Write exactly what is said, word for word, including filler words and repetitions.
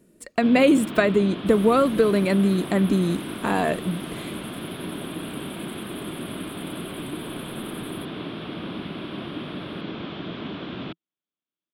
amazed by the, the world building and the and the uh,